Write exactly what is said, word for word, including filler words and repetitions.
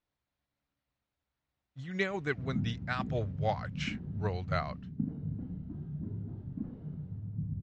You know that when the Apple Watch rolled out,